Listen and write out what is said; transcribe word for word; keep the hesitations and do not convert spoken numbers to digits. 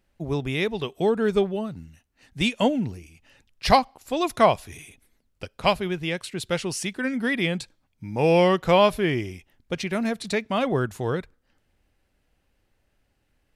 will be able to order the one, the only, chock full of coffee. The coffee with the extra special secret ingredient, more coffee. But you don't have to take my word for it.